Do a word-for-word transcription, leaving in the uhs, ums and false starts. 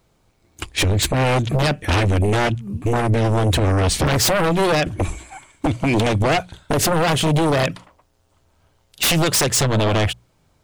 Should explain. Yep. I would not want to be the one to arrest him. Like someone will do that. Like what? Like someone will actually do that. She looks like someone that would actually